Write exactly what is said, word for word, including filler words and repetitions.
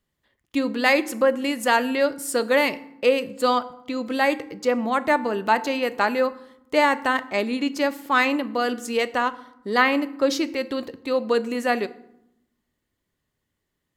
tubelights बदली जाल्ल्यो सगळें ए जो ट्यूबलाइट जे मोट्या बल्बाचे येताल्यो ते आतां एलइडीचे फायन बल्ब्स येता लायन कशी तेतूंत त्यो बदली जाल्यो